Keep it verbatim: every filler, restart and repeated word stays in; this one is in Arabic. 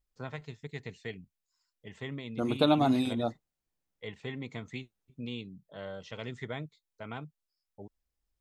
بس انا فاكر فكره الفيلم. الفيلم ان كان في بيتكلم اتنين عن ايه شغالين ده؟ في الفيلم كان فيه اتنين آه شغالين في بنك، تمام.